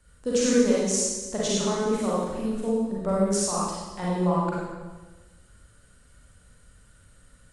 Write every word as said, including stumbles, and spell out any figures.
The truth is that she hardly felt the painful and burning spot any longer.